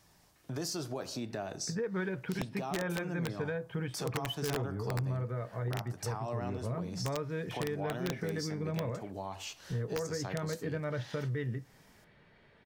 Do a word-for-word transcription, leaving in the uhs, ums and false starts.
This is what he does. Bir de böyle turistik yerlerde mesela turist otobüsleri oluyor. Onlar da ayrı bir trafik oluyorlar. Bazı şehirlerde şöyle bir uygulama var. Ee, orada ikamet eden araçlar belli.